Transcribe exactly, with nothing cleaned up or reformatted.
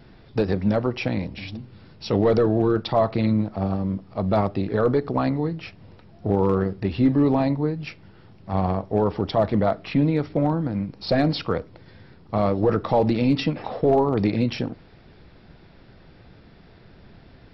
that have never changed. Mm-hmm. So whether we're talking um, about the Arabic language or the Hebrew language, uh, or if we're talking about cuneiform and Sanskrit, uh, what are called the ancient core or the ancient